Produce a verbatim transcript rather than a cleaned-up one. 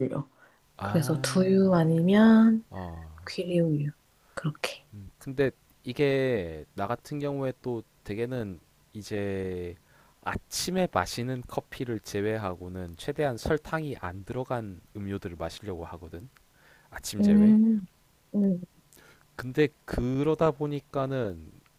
올려. 그래서 두유 아, 아니면 어. 귀리 우유. 그렇게. 음, 근데 이게 나 같은 경우에 또 되게는 이제 아침에 마시는 커피를 제외하고는 최대한 설탕이 안 들어간 음료들을 마시려고 하거든. 아침 제외. 음, 음, 근데 그러다 보니까는